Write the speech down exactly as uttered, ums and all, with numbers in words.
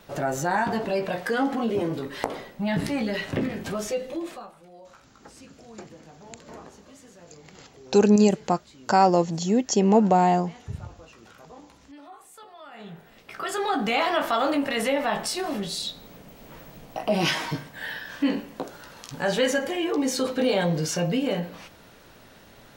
Atrasada para ir para Campo Lindo. Minha filha, você, por favor, se cuida, tá bom? Se precisar de alguma coisa... Турнир по Call of Duty Mobile. Nossa, mãe! Que coisa moderna, falando em preservativos. É. Às vezes até eu me surpreendo, sabia?